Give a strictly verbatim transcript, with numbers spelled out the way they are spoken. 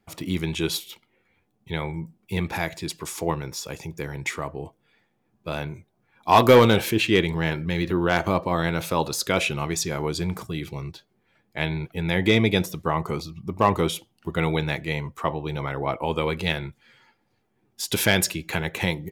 to even just, you know, impact his performance, I think they're in trouble. But I'll go on an officiating rant, maybe to wrap up our N F L discussion. Obviously, I was in Cleveland, and in their game against the Broncos, the Broncos were going to win that game probably no matter what. Although, again, Stefanski kind of came,